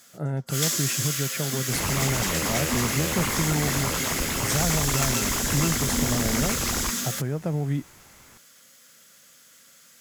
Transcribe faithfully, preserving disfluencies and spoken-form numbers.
Toyota, jeśli chodzi o ciągłe doskonalenie, tak? Większość firm mówi zarządzanie plus doskonalenie, a Toyota mówi